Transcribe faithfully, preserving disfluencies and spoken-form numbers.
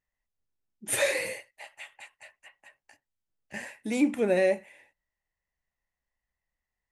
Limpo, né?